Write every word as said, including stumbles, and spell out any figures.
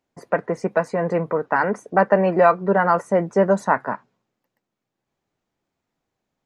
Les participacions importants va tenir lloc durant el setge d'Osaka.